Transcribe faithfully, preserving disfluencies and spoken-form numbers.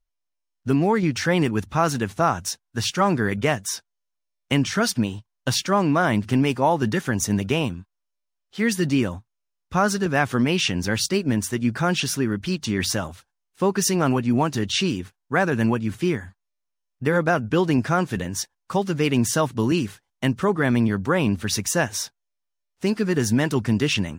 The more you train it with positive thoughts, the stronger it gets. And trust me, a strong mind can make all the difference in the game. Here's the deal. Positive affirmations are statements that you consciously repeat to yourself, focusing on what you want to achieve, rather than what you fear. They're about building confidence, cultivating self-belief, and programming your brain for success. Think of it as mental conditioning.